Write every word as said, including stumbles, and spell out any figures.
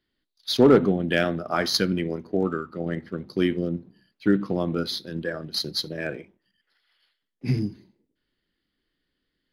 sort of going down the I seventy-one corridor, going from Cleveland through Columbus and down to Cincinnati.